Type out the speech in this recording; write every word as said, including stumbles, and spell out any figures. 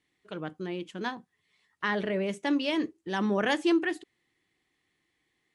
que el vato no haya hecho nada. Al revés también, la morra siempre estuvo